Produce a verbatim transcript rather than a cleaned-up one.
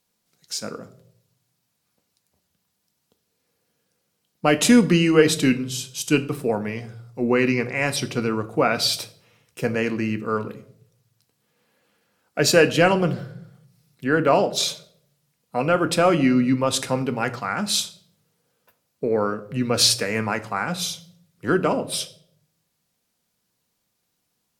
et cetera. My two B U A students stood before me, awaiting an answer to their request, can they leave early? I said, gentlemen, you're adults. I'll never tell you, you must come to my class or you must stay in my class. You're adults.